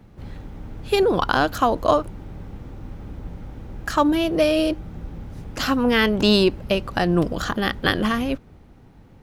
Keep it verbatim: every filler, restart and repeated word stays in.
พี่หนูว่าเขาก็เขาไม่ได้ทำงานดีไปกว่าหนูขนาดนั้นถ้าให้